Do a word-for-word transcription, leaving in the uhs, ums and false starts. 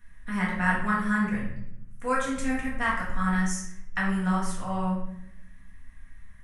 I had about one hundred. Fortune turned her back upon us, and we lost all.